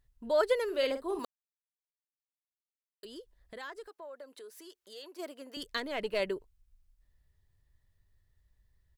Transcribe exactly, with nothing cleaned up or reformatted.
భోజనం వేళకు రాజకపోవటం చూసి ఏం జరిగింది అని అడిగాడు.